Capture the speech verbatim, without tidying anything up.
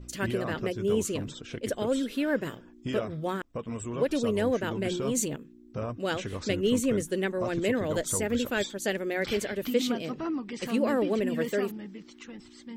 talking about magnesium. It's all you hear about. But why? What do we know about magnesium? Well, magnesium is the number one mineral that seventy-five percent of Americans are deficient in. If you are a woman over thirty...